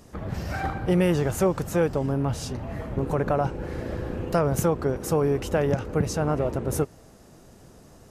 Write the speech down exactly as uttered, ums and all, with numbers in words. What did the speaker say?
イメージがすごく強いと思いますし、これから多分すごくそういう期待やプレッシャーなどは多分すごく